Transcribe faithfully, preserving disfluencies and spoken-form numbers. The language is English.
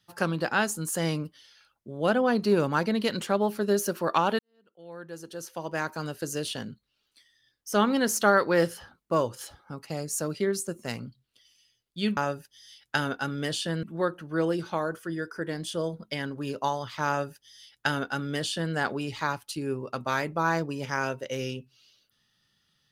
coming to us and saying, what do I do? Am I going to get in trouble for this if we're audited, or does it just fall back on the physician? So I'm going to start with both. Okay. So here's the thing. You have uh, a mission, worked really hard for your credential, and we all have uh, a mission that we have to abide by. We have a